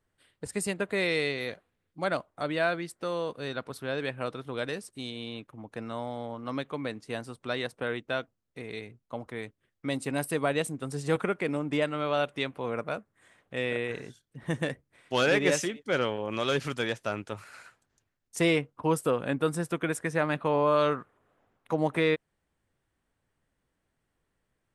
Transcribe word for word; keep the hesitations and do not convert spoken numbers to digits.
Es que siento que, bueno, había visto eh, la posibilidad de viajar a otros lugares y como que no, no me convencían sus playas, pero ahorita eh, como que mencionaste varias, entonces yo creo que en un día no me va a dar tiempo, ¿verdad? Eh, Puede que Dirías sí, que pero no lo disfrutarías tanto. sí, justo. Entonces, ¿tú crees que sea mejor como que